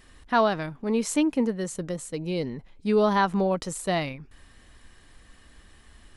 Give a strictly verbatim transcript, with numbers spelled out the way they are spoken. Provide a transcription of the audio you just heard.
However, when you sink into this abyss again, you will have more to say.